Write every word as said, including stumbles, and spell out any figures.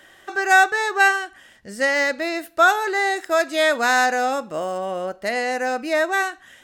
Dobra była, żeby w pole chodziła, robotę robiła.